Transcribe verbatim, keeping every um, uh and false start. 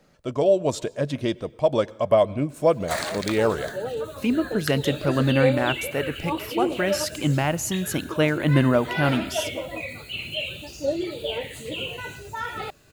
The goal was to educate the public about new flood maps for the area. FEMA presented preliminary maps that depict flood risk in Madison, Saint Clair, and Monroe counties.